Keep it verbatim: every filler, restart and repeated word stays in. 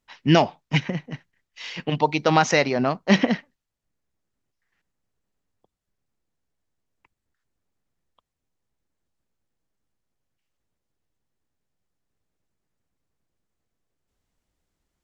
No, un poquito más serio, ¿no?